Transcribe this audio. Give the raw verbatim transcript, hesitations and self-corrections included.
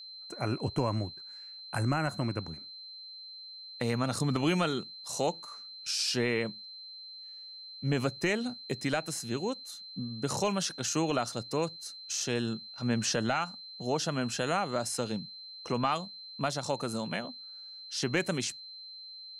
על אותו עמוד. על מה אנחנו מדברים? אנחנו מדברים על חוק שמבטל את עילת הסבירות בכל מה שקשור להחלטות של הממשלה, ראש הממשלה והשרים. כלומר, מה שהחוק הזה אומר, שבית המשפט